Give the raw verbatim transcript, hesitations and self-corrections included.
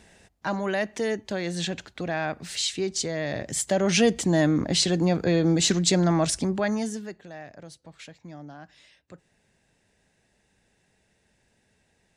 Amulety to jest rzecz, która w świecie starożytnym, średnio, śródziemnomorskim była niezwykle rozpowszechniona.